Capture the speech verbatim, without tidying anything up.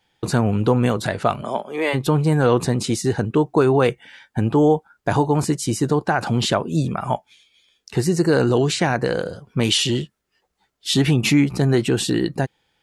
楼层我们都没有采访了哦，因为中间的楼层其实很多柜位，很多百货公司其实都大同小异嘛哦。可是这个楼下的美食食品区真的就是大